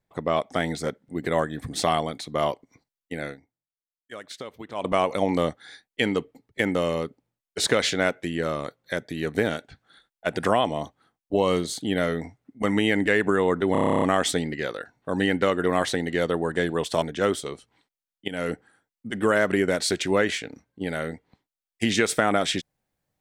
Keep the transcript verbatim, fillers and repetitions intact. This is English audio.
about things that we could argue from silence about, you know, like stuff we talked about on the in the in the discussion at the uh, at the event at the drama was, you know, when me and Gabriel are doing our scene together, or me and Doug are doing our scene together where Gabriel's talking to Joseph, you know, the gravity of that situation, you know, he's just found out she's